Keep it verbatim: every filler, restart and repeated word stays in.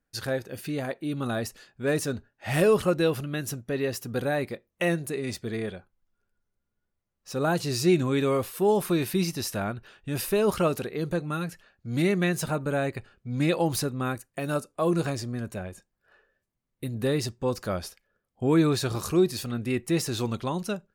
Ze geeft en via haar e-maillijst weet ze een heel groot deel van de mensen P D S te bereiken en te inspireren. Ze laat je zien hoe je door vol voor je visie te staan, je een veel grotere impact maakt, meer mensen gaat bereiken, meer omzet maakt en dat ook nog eens in minder tijd. In deze podcast hoor je hoe ze gegroeid is van een diëtiste zonder klanten